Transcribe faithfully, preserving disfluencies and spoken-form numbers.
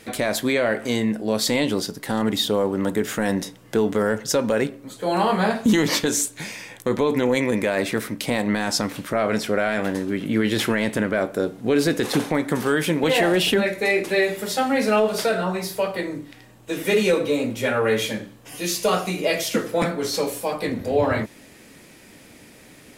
Cass, we are in Los Angeles at the Comedy Store with my good friend Bill Burr. What's up, buddy? What's going on, man? You were just, we're both New England guys. You're from Canton, Mass. I'm from Providence, Rhode Island. And we, you were just ranting about the, what is it, the two-point conversion? What's yeah, your issue? Like they, they, for some reason, all of a sudden, all these fucking, the video game generation just thought the extra point was so fucking boring.